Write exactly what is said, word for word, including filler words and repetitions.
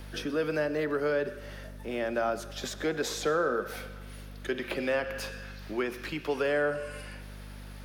who live in that neighborhood, and uh, it's just good to serve, good to connect with people there.